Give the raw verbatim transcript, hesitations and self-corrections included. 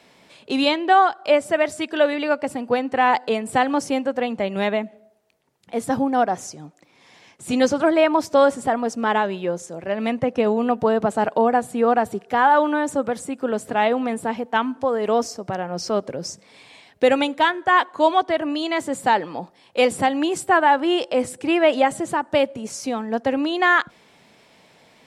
Y viendo ese versículo bíblico que se encuentra en Salmo ciento treinta y nueve, esta es una oración. Si nosotros leemos todo ese salmo es maravilloso, realmente que uno puede pasar horas y horas y cada uno de esos versículos trae un mensaje tan poderoso para nosotros. Pero me encanta cómo termina ese salmo. El salmista David escribe y hace esa petición, lo termina